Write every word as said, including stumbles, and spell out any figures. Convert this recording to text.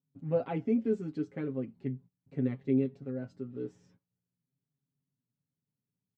but I think this is just kind of like con- connecting it to the rest of this